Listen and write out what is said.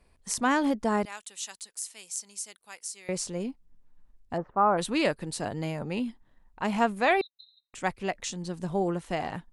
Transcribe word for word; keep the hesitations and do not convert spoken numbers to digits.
The smile had died out of Shattuck's face, and he said quite seriously, "As far as we are concerned, Naomi, I have very recollections of the whole affair.